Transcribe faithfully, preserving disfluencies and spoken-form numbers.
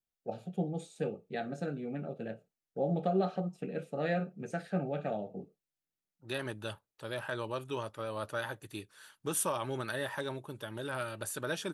وحطيتهم نص سوا، يعني مثلا يومين او ثلاثه، واقوم مطلع حاطط في الاير فراير مسخن وواكل على طول. جامد ده، طريقة حلوة برضه وهت- وهتريحك كتير. بص، هو عموما أي حاجة ممكن تعملها، بس بلاش